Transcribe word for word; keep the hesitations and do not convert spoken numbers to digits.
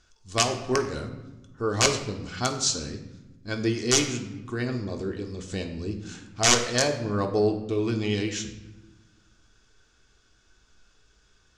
Valpurga, her husband Hansei, and the aged grandmother in the family are admirable delineation.